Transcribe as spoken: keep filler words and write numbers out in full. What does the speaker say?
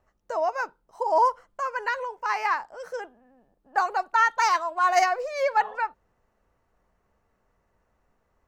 แต่ว่าแบบโหตอนมันนั่งลงไปอ่ะก็คือดอกน้ำตาแตกออกมาเลยอะพี่มันแบบ